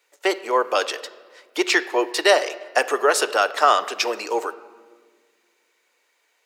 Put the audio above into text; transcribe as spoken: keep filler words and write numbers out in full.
fit your budget. Get your quote today at Progressive dot com to join the over